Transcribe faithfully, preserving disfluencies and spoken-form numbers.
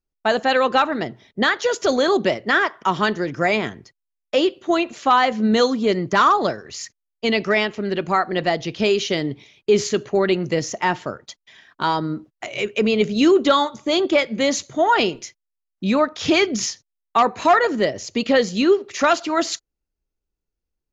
by the federal government. Not just a little bit, not a hundred grand, eight point five million dollars in a grant from the Department of Education is supporting this effort. Um, I, I mean, if you don't think at this point your kids are part of this because you trust your